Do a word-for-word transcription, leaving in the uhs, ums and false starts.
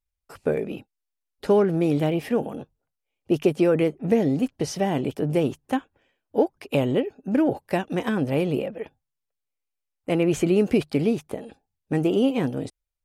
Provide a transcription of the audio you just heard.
Rockburby, tolv mil därifrån, vilket gör det väldigt besvärligt att dejta och eller bråka med andra elever. Den är visserligen pytteliten, men det är ändå en